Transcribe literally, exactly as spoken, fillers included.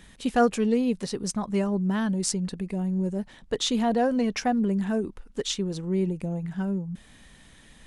She felt relieved that it was not the old man who seemed to be going with her, but she had only a trembling hope that she was really going home.